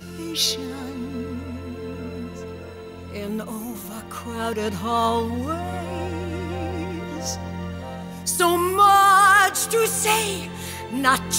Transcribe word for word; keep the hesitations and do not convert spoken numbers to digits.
Patience in overcrowded hallways. So much to say, not